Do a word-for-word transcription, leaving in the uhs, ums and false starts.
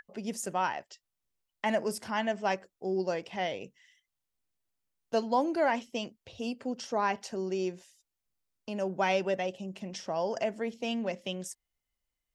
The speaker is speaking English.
but you've survived. And it was kind of like all okay. The longer I think people try to live in a way where they can control everything, where things